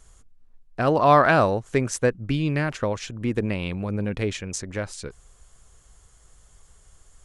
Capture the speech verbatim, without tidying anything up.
L R L thinks that B natural should be the name when the notation suggests it.